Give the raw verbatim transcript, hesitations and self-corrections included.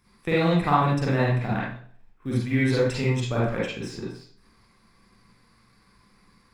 failing common to mankind, whose views are tinged by prejudices.